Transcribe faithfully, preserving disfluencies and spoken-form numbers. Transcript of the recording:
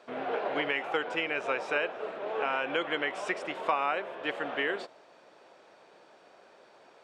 We make thirteen, as I said. Uh, Nøgne makes sixty-five different beers.